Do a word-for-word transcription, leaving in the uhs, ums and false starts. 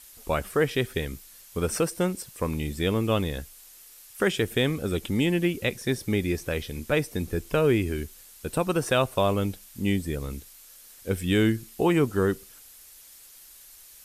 by Fresh F M with assistance from New Zealand On Air. Fresh F M is a community access media station based in Te Tauihu, the top of the South Island, New Zealand. If you or your group